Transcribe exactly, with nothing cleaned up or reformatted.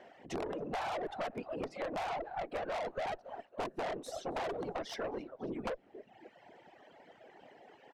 doing now, which might be easier now. I get all that. But then slowly but surely, when you get